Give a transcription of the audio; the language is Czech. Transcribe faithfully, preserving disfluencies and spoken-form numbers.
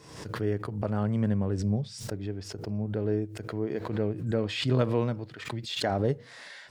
takový jako banální minimalismus, takže vy jste tomu dali takový jako dal, další level nebo trošku víc šťávy.